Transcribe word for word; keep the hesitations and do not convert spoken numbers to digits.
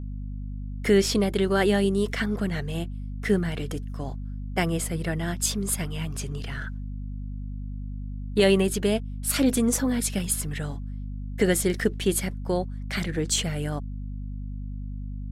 그 신하들과 여인이 강권하매 그 말을 듣고 땅에서 일어나 침상에 앉으니라. 여인의 집에 살진 송아지가 있으므로 그것을 급히 잡고 가루를 취하여